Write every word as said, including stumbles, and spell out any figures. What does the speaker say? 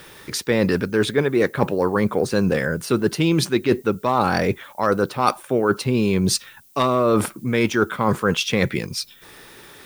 expanded, but there's going to be a couple of wrinkles in there. So the teams that get the bye are the top four teams of major conference champions.